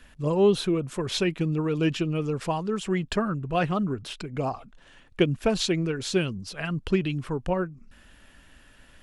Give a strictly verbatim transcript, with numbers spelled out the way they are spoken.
Those who had forsaken the religion of their fathers returned by hundreds to God, confessing their sins and pleading for pardon.